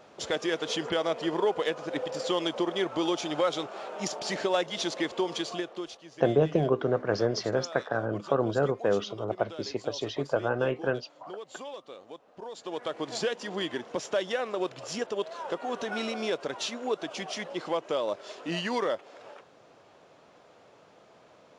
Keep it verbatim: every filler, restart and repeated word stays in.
Хотя это чемпионат Европы, этот репетиционный турнир был очень важен и с психологической, в том числе, точки зрения. També ha tingut una presència destacada en fòrums europeus sobre la participació ciutadana i transport. Ну вот золото, вот просто вот так вот взять и выиграть, постоянно вот где-то вот какого-то миллиметра, чего-то чуть-чуть не хватало. И Юра